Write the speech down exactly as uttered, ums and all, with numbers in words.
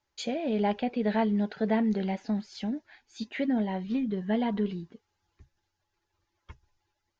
est la cathédrale Notre-Dame de l'Assomption, située dans la ville de Valladolid.